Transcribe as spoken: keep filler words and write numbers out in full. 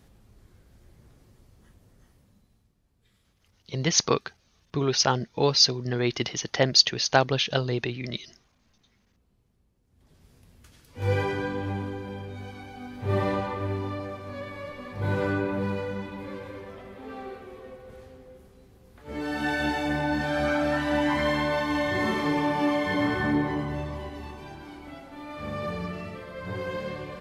In this book, Bulusan also narrated his attempts to establish a labor union.